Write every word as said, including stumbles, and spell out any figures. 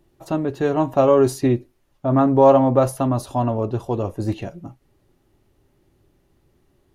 رفتن به تهران فرا رسید و من بارمو بستم از خانواده خداحافظی کردم.